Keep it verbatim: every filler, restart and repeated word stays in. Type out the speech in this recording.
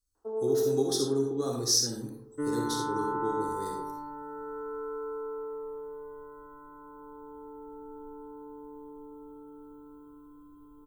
Obufumbo busobola okubaamu essanyu era busobola okuba obunywero.